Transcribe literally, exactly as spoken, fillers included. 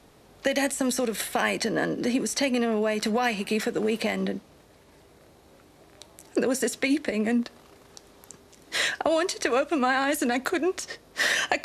They'd had some sort of fight, and, and he was taking her away to Waiheke for the weekend, and there was this beeping, and I wanted to open my eyes, and I couldn't. I